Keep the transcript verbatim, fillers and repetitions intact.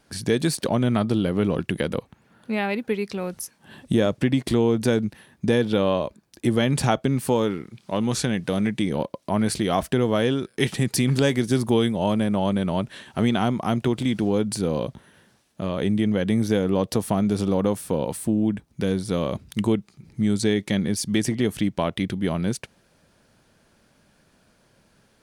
They're just on another level altogether. Yeah, very pretty clothes. Yeah, pretty clothes, and their uh, events happen for almost an eternity. Honestly, after a while, it, it seems like it's just going on and on and on. I mean, I'm I'm totally towards uh, uh, Indian weddings. There are lots of fun. There's a lot of uh, food. There's uh, good music, and it's basically a free party, to be honest.